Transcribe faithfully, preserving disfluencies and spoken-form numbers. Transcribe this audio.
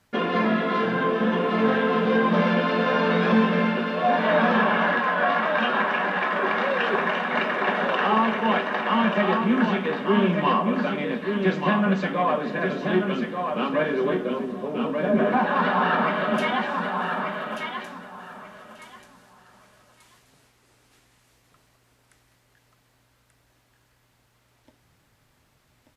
Music is really marvelous. I mean, just ten minutes ago I was just ten minutes ago I was I'm ready to wake up. I'm ready to wake up.